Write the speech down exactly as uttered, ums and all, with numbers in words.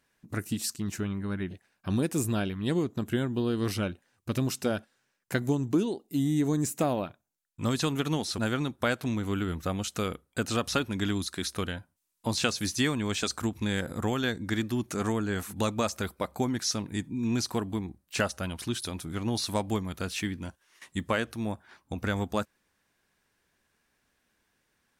практически ничего не говорили. А мы это знали. Мне бы, вот, например, было его жаль. Потому что как бы он был, и его не стало. Но ведь он вернулся. Наверное, поэтому мы его любим. Потому что это же абсолютно голливудская история. Он сейчас везде, у него сейчас крупные роли, грядут роли в блокбастерах по комиксам, и мы скоро будем часто о нем слышать. Он вернулся в обойму, это очевидно. И поэтому он прям воплотил.